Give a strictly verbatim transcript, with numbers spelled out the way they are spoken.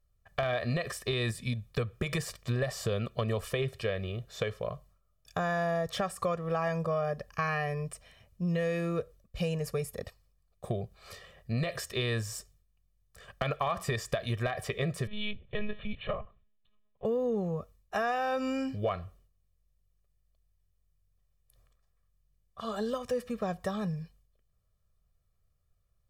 Uh, next is you, the biggest lesson on your faith journey so far. Uh, trust God, rely on God, and no pain is wasted. Cool. Next is an artist that you'd like to interview in the future. Oh, um, one. Oh, a lot of those people I've done.